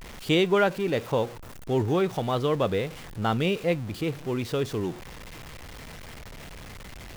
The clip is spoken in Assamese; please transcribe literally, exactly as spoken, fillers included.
সেইগৰাকী লেখক পঢ়ুৱৈ সমাজৰ বাবে নামেই এক বিশেষ পৰিচয় স্বৰূপ